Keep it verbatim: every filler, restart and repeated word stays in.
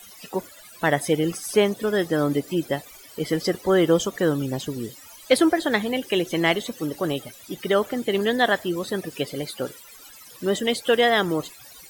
para ser el centro desde donde Tita es el ser poderoso que domina su vida. Es un personaje en el que el escenario se funde con ella, y creo que en términos narrativos enriquece la historia. No es una historia de amor,